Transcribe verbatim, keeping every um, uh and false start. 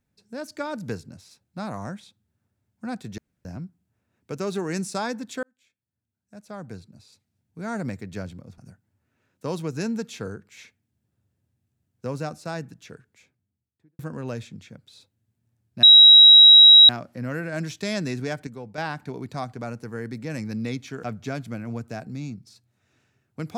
That's God's business, not ours. We're not to judge them. But those who are inside the church, that's our business. We are to make a judgment with one another. Those within the church, those outside the church. Two different relationships. Now, now, in order to understand these, we have to go back to what we talked about at the very beginning, the nature of judgment and what that means. When Paul